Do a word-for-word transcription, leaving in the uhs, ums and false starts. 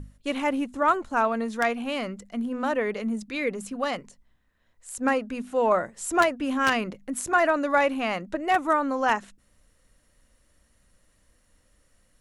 Yet had he Throngplow in his right hand, and he muttered in his beard as he went, "Smite before, smite behind, and smite on the right hand, but never on the left."